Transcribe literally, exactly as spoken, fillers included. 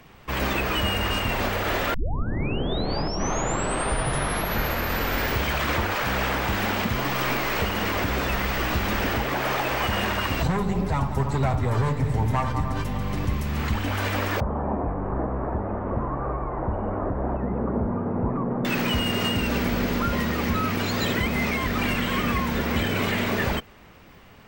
Holding down for tilapia ready for market.